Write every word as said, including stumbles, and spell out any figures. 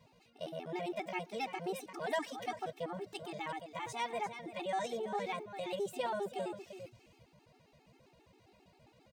eh, una venta tranquila también psicológica, porque vos viste que la batalla del periodismo, de la televisión, que